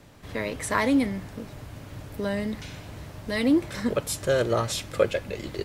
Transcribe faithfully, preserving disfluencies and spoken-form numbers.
very exciting and learn, learning. What's the last project that you did?